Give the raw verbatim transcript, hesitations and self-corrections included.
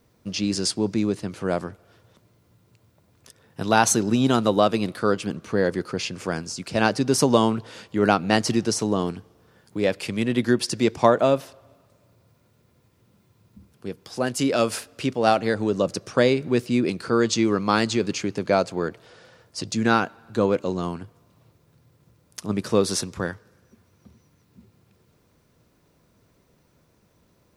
Jesus, we'll be with him forever. And lastly, lean on the loving encouragement and prayer of your Christian friends. You cannot do this alone. You are not meant to do this alone. We have community groups to be a part of. We have plenty of people out here who would love to pray with you, encourage you, remind you of the truth of God's word. So do not go it alone. Let me close this in prayer.